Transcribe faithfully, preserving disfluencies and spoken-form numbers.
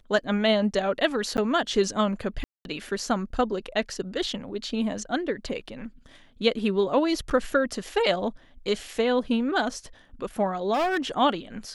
Let a man doubt ever so much his own capacity for some public exhibition which he has undertaken, yet he will always prefer to fail, if fail he must, before a large audience,